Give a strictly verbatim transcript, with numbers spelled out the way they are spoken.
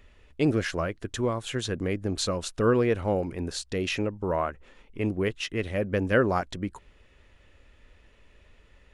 English-like, the two officers had made themselves thoroughly at home in the station abroad, in which it had been their lot to be